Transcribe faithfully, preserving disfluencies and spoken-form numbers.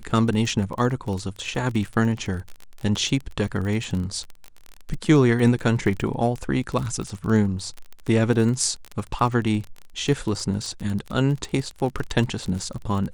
combination of articles of shabby furniture and cheap decorations, peculiar in the country to all three classes of rooms, the evidence of poverty, shiftlessness, and untasteful pretentiousness upon